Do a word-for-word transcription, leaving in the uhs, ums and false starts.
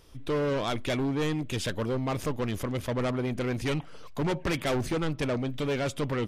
al que aluden, que se acordó en marzo con informe favorable de intervención como precaución ante el aumento de gasto por el